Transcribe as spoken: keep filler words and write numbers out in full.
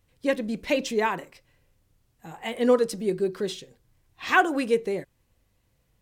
You have to be patriotic uh, in order to be a good Christian. How do we get there?